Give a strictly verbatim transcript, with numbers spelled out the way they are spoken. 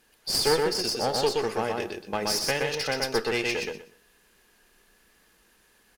Service is also provided by Spanish Transportation.